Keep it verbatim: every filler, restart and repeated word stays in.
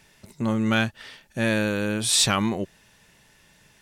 Når vi eh, kommer opp